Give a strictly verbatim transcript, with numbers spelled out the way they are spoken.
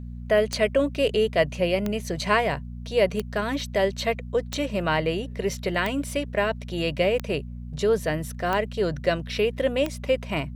तलछटों के एक अध्ययन ने सुझाया कि अधिकांश तलछट उच्च हिमालयी क्रिस्टलाइन से प्राप्त किए गए थे जो ज़ंस्कार के उद्गम क्षेत्र में स्थित हैं।